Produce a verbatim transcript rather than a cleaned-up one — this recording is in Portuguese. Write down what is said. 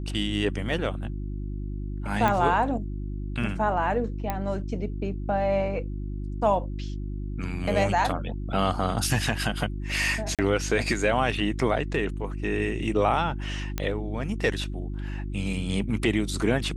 que é bem melhor, né? Me Aí vou. falaram, me Hum, falaram que a noite de pipa é top. É muito, verdade? amigo. Aham. Se você quiser um agito, vai ter, porque e lá é o ano inteiro, tipo, em, em períodos grandes.